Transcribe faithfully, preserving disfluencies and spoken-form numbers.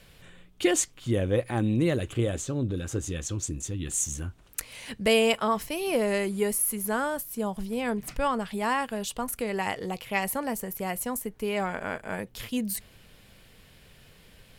Qu'est-ce qui avait amené à la création de l'association Cynthia il y a six ans? Bien, en fait, euh, il y a six ans, si on revient un petit peu en arrière, euh, je pense que la, la création de l'association, c'était un, un, un cri du